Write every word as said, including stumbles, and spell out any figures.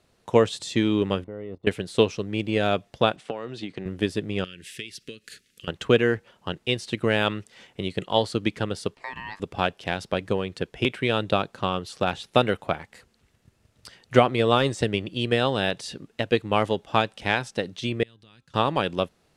course, to my various different social media platforms. You can visit me on Facebook, on Twitter, on Instagram, and you can also become a supporter of the podcast by going to patreon.com slash thunderquack. Drop me a line, send me an email at epicmarvelpodcast at gmail dot com. I'd love